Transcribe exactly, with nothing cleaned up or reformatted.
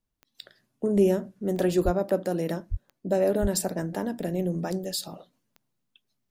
Un dia, mentre jugava a prop de l'era, va veure una sargantana prenent un bany de sol.